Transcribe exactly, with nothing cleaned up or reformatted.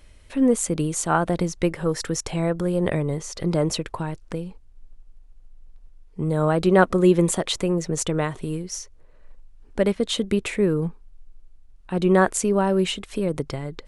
from the city saw that his big host was terribly in earnest, and answered quietly, "No, I do not believe in such things, Mister Matthews. But if it should be true, I do not see why we should fear the dead."